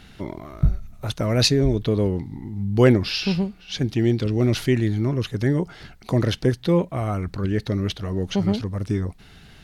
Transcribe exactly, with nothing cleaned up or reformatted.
hasta ahora ha sido todo buenos uh-huh. sentimientos, buenos feelings, ¿no? Los que tengo con respecto al proyecto nuestro, a Vox, uh-huh. a nuestro partido.